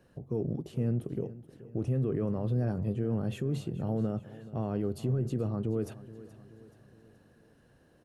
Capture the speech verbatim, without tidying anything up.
个五天左右，五天左右，然后剩下两天就用来休息。然后呢，啊、呃，有机会基本上就会。